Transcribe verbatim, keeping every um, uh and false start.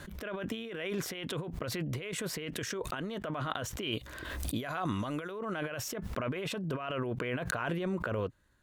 Netravati rail सेतुः प्रसिद्धेषु सेतुषु अन्यतमः अस्ति, यः मङ्गळूरुनगरस्य प्रवेशद्वाररूपेण कार्यं करोति।